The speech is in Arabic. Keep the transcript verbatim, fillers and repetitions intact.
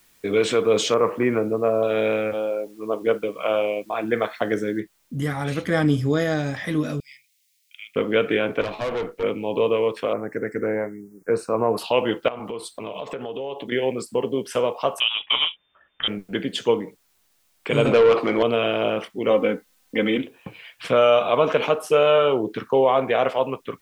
يا باشا، ده الشرف لينا ان انا ان انا بجد ابقى معلمك حاجه زي دي. دي على فكرة يعني هواية حلوة قوي. فبجد يعني انت لو حابب الموضوع دوت فانا كده كده يعني بس انا واصحابي بتاع. بص، انا وقفت الموضوع تو بي اونست برضه بسبب حادثه كان ببيتش باجي. الكلام اه. دوت من وانا في اولى اعدادي. جميل. فعملت الحادثه، والتركوه عندي، عارف عظمه التركوه